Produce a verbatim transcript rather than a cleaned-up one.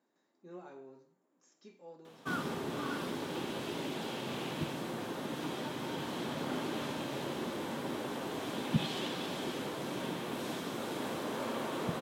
You know, I will skip all those.